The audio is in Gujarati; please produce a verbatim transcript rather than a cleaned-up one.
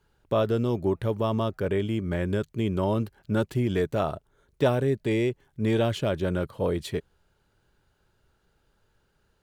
ઉત્પાદનો ગોઠવવામાં કરેલી મહેનતની નોંધ નથી લેતા ત્યારે તે નિરાશાજનક હોય છે.